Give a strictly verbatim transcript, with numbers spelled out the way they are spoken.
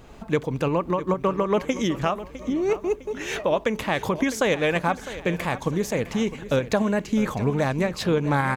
เดี๋ยวผมจะลดลดลดลดลดลดให้อีกครับบอกว่าเป็นแขกคนพิเศษเลยนะครับเป็นแขกคนพิเศษที่เออเจ้าหน้าที่ของโรงแรมเนี่ยเชิญมา